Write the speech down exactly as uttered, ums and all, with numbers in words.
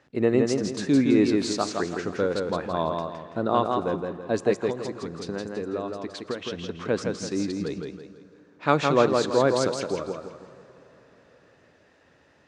In an instant, two years of suffering traversed my heart, and after them, as their consequence and as their last expression, the present seized me. How shall I describe such work?